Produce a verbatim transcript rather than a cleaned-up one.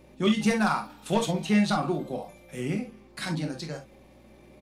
有一天呐、啊，佛从天上路过，哎，看见了这个